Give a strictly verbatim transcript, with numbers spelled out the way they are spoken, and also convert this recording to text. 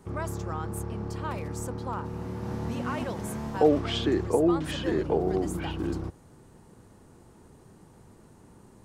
Restaurant's entire supply. The idols have oh shit, oh shit, oh shit.